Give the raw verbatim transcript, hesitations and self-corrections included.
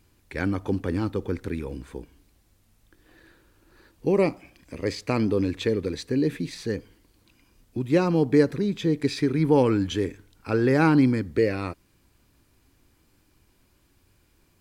che hanno accompagnato quel trionfo. Ora, restando nel cielo delle stelle fisse, udiamo Beatrice che si rivolge alle anime beate.